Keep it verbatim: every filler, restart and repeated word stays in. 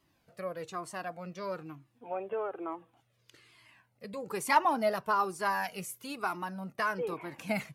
Ciao Sara, buongiorno. Buongiorno. Dunque, siamo nella pausa estiva, ma non tanto, sì, perché